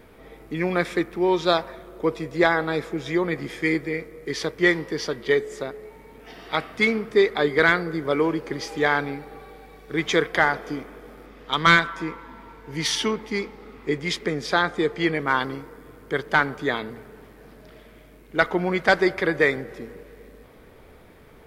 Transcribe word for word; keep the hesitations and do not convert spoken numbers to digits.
in una affettuosa quotidiana effusione di fede e sapiente saggezza, attinte ai grandi valori cristiani, ricercati, amati, vissuti e dispensati a piene mani per tanti anni. La comunità dei credenti,